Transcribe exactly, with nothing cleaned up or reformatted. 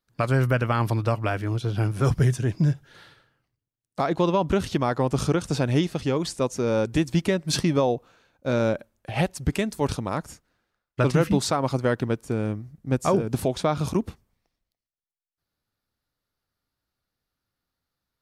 Laten we even bij de waan van de dag blijven, jongens. Daar zijn we veel beter in. Nou, ik wilde wel een bruggetje maken, want de geruchten zijn hevig, Joost, dat uh, dit weekend misschien wel uh, het bekend wordt gemaakt. Dat Red Bull samen gaat werken met, uh, met oh. uh, de Volkswagen groep.